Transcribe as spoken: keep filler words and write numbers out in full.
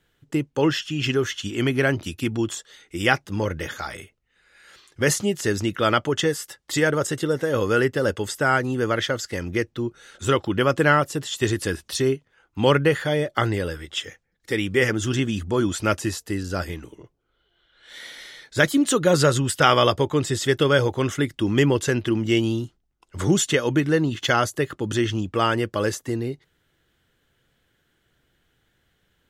ty polští židovští imigranti kibuc Yad Mordechai. Vesnice vznikla na počest dvacetiletého velitele povstání ve varšavském ghettu z roku devatenáct set čtyřicet tři Mordechaje Anieleviče, který během zuřivých bojů s nacisty zahynul. Zatímco Gaza zůstávala po konci světového konfliktu mimo centrum dění, v hustě obydlených částech pobřežní pláně Palestiny